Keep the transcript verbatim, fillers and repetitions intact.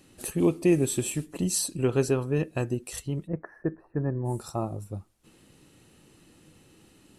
La cruauté de ce supplice le réservait à des crimes exceptionnellement graves.